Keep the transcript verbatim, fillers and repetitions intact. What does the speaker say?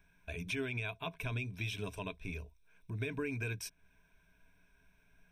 during our upcoming Visionathon appeal, remembering that it's